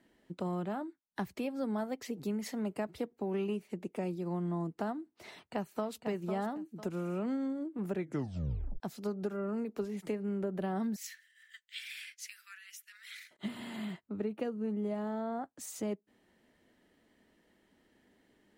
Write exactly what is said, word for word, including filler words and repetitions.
Τώρα, αυτή η εβδομάδα ξεκίνησε με κάποια πολύ θετικά γεγονότα, καθώς, καθώς παιδιά, βρήκα. Αυτό το ντρουν υποτίθεται ήταν τα drums. Συγχωρέστε με. Βρήκα δουλειά σε